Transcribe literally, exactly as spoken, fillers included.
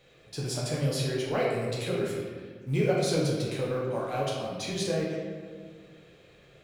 to the Centennial Series right in the Decoder feed. New episodes of Decoder are out on Tuesday,